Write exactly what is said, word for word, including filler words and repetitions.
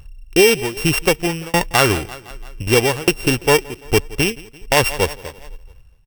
এই বৈশিষ্ট্যপূৰ্ণ আৰু ব্যৱহাৰিক শিল্পৰ উৎপত্তি অস্পষ্ট।